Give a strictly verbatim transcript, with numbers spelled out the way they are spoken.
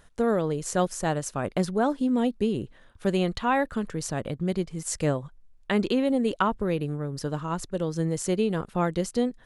thoroughly self-satisfied, as well he might be, for the entire countryside admitted his skill. And even in the operating rooms of the hospitals in the city not far distant,